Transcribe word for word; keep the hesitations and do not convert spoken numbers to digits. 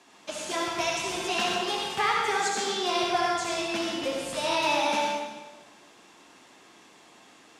Świąteczny dziennik trwa wciąż i jego czyni by się.